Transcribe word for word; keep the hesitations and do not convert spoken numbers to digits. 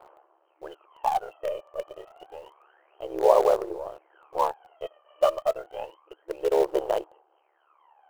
when it's Father's Day, like it is today, and you are wherever you are, or it's some other day, it's the middle of the night,